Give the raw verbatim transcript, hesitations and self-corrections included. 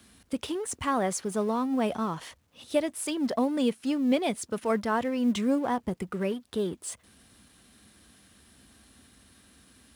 The king's palace was a long way off, yet it seemed only a few minutes before Dotterine drew up at the great gates.